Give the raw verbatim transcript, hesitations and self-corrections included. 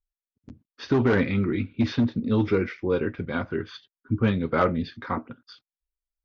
Still very angry, he sent an ill-judged letter to Bathurst, complaining of Audney's incompetence.